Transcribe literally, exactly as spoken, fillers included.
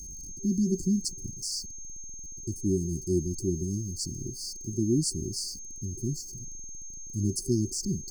may be the consequence, if we are not able to avail ourselves of the resource in question and its full extent.